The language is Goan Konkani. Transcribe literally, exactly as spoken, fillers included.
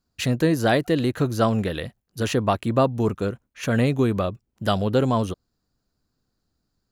अशे थंय जायते लेखक जावन गेले, जशे बाकीबाब बोरकर, शणै गोंयबाब, दामोदर मावजो.